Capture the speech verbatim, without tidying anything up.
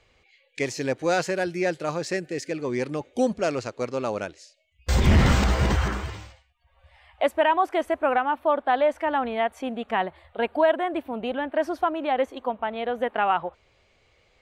Que se le pueda hacer al día el trabajo decente es que el gobierno cumpla los acuerdos laborales. Esperamos que este programa fortalezca la unidad sindical. Recuerden difundirlo entre sus familiares y compañeros de trabajo.